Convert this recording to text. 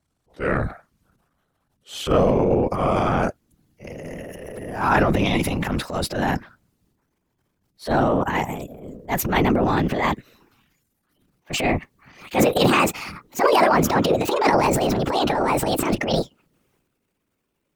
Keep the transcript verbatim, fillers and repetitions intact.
There. So, uh, I don't think anything comes close to that. So, I, that's my number one for that. For sure. Because it, it has, some of the other ones don't do. The thing about a Leslie is when you play into a Leslie, it sounds gritty.